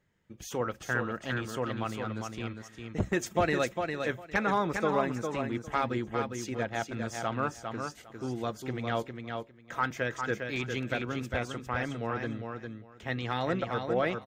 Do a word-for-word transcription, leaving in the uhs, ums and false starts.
sort of term sort of or term any sort of money, sort on, this money on this team. It's funny, it's like, funny, like if Kendall Holland was still running this team, we probably would see that happen this summer. Who loves giving out giving out contracts to aging veterans past their prime more than more than Kenny Holland, our boy.